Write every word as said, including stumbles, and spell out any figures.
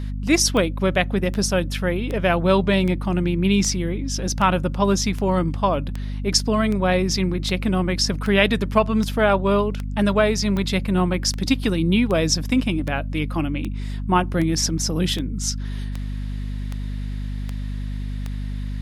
This week, we're back with episode three of our Wellbeing Economy mini-series as part of the Policy Forum pod, exploring ways in which economics have created the problems for our world and the ways in which economics, particularly new ways of thinking about the economy, might bring us some solutions.